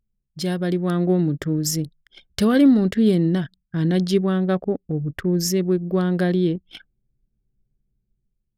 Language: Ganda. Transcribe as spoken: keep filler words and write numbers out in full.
gy'abalibwa ng'omutuuze. Tewali muntu yenna anaggibwangako obutuuze bw'eggwanga lye